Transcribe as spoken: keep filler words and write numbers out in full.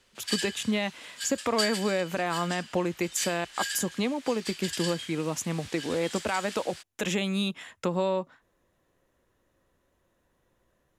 skutečně se projevuje v reálné politice a co k němu politiky v tuhle chvíli vlastně motivuje? Je to právě to odtržení toho